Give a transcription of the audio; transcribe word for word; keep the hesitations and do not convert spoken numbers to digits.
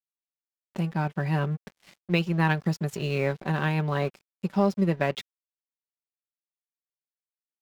Thank God for him. Making that on Christmas Eve, and I am like he calls me the veg